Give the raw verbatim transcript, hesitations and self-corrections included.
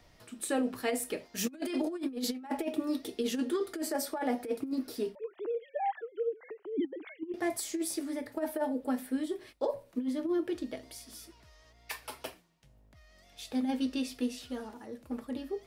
toute seule ou presque. Je me débrouille, mais j'ai ma technique et je doute que ça soit la technique qui est pas dessus si vous êtes coiffeur ou coiffeuse. Oh, nous avons un petit abs ici. C'est un invité spécial, comprenez-vous?